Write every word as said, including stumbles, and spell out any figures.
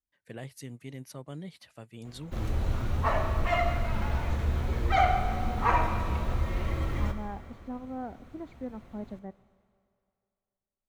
Vielleicht sehen wir den Zauber nicht, weil wir ihn suchen. Aber ich glaube, viele spüren auch heute, wenn